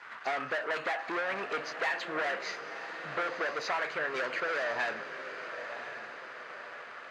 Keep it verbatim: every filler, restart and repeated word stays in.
Um, but like that feeling, it's that's what both what the Sonic here and the Ultreo have